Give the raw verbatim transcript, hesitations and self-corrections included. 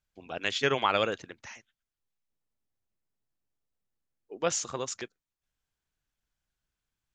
ونبقى نشرهم على ورقة الامتحان. وبس خلاص كده.